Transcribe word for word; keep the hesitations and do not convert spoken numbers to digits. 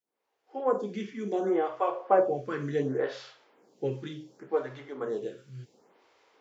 Who want to give you money, uh, five point five million U S for free? People that give you money like that.